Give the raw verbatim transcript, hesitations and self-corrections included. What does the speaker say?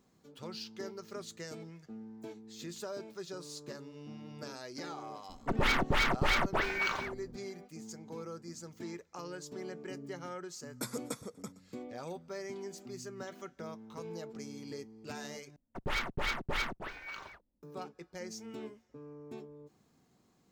Torsken och frosken kyssa ut för kiosken. Ja. Alla blir kul dyr. De som går och de som flyr. Alle smiler brett, jeg har du sett. Jeg håper ingen spiser meg, for da kan jeg bli litt lei. Hva i peisen?